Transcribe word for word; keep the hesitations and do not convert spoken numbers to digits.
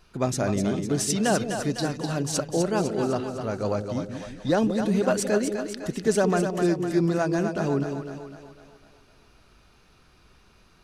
Kebangsaan ini bersinar kejaguhan seorang olahragawati yang begitu hebat sekali ketika zaman kegemilangan tahun